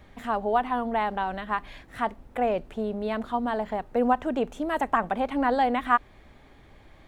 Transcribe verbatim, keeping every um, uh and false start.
ค่ะเพราะว่าทางโรงแรมเรานะคะคัดเกรดพรีเมียมเข้ามาเลยค่ะเป็นวัตถุดิบที่มาจากต่างประเทศทั้งนั้นเลยนะคะ